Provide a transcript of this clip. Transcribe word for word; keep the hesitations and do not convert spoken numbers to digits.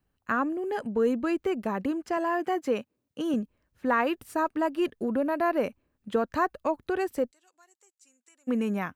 ᱟᱢ ᱱᱩᱱᱟᱹᱜ ᱵᱟᱹᱭ ᱵᱟᱹᱭᱛᱮ ᱜᱟᱹᱰᱤᱢ ᱪᱟᱞᱟᱣ ᱮᱫᱟ ᱡᱮ ᱤᱧ ᱯᱷᱞᱟᱭᱤᱴ ᱥᱟᱵ ᱞᱟᱹᱜᱤᱫ ᱩᱰᱟᱹᱱᱟᱰᱟ ᱨᱮ ᱡᱚᱛᱷᱟᱛ ᱚᱠᱛᱚ ᱨᱮ ᱥᱮᱴᱮᱨᱚᱜ ᱵᱟᱨᱮᱛᱮ ᱪᱤᱱᱛᱟᱹ ᱨᱮ ᱢᱤᱱᱟᱹᱧᱟ ᱾